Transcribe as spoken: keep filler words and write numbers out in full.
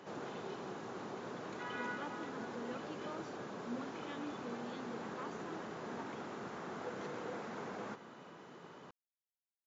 Los datos arqueológicos muestran que vivían de la caza a la pesca.